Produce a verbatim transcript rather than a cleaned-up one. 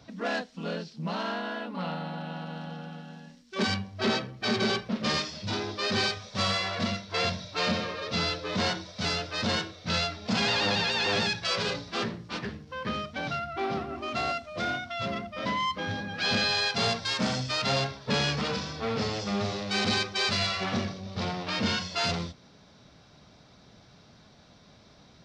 Breathless, my, my.